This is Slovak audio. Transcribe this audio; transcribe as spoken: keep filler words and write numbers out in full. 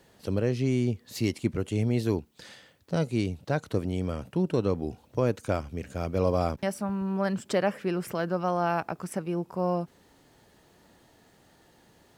Z mreží Sieťky proti hmyzu. Tak i takto vníma túto dobu poetka Mirka Abelová. Ja som len včera chvíľu sledovala, ako sa Vilko